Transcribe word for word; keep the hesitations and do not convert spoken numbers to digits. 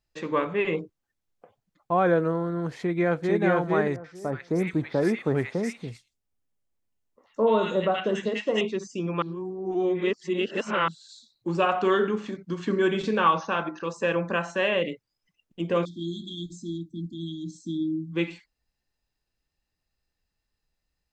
Chegou a ver? Olha, não, não cheguei a ver não, mas faz tempo isso aí? Foi recente? Pô, é bastante recente, assim, o Malu mesmo os atores do, fi- do filme original, sabe? Trouxeram pra série. Então, tipo, e se, tem que se ver que